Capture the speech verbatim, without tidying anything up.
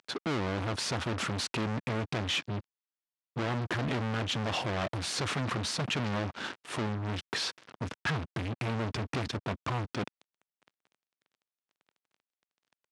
all have suffered from skin irritation. One can imagine the horror of suffering from such an ill for weeks without being able to get up or parted.